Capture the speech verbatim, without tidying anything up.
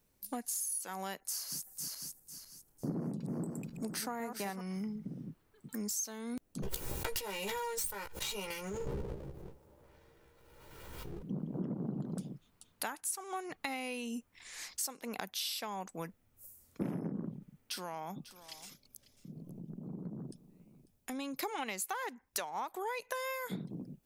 Let's sell it. We'll try again. And so... Okay, how is that painting? That's someone a... something a child would draw. I mean, come on, is that a dog right there?